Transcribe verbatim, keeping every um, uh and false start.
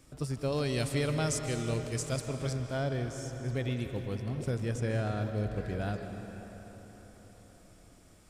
y todo, y afirmas que lo que estás por presentar es, es verídico, pues, ¿no? O sea, ya sea algo de propiedad.